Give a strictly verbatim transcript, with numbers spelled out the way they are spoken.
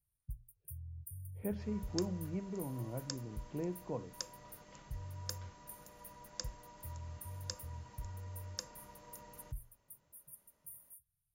Hersey fue un miembro honorario del Clare College.